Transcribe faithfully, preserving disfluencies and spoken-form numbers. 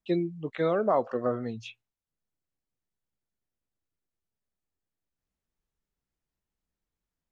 que, do que o normal, provavelmente.